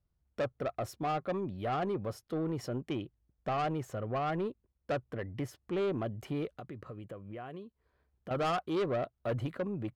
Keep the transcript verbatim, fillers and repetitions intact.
तत्र अस्माकं यानि वस्तूनि सन्ति तानि सर्वाणि तत्र डिस्प्ले मध्ये अपि भवितव्यानि तदा एव अधिकं विक्